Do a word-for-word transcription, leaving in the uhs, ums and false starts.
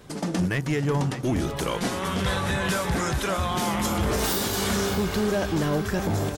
Nedjeljom ujutro. Nedjeljom ujutro. Kultura, nauka,